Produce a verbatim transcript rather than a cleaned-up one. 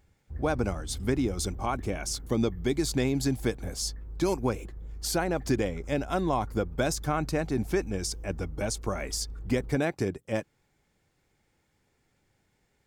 Webinars, videos, and podcasts from the biggest names in fitness. Don't wait. Sign up today and unlock the best content in fitness at the best price. Get connected at